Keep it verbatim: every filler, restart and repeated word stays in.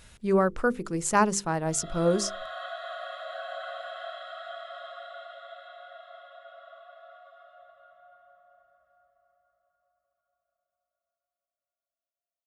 You are perfectly satisfied, I suppose?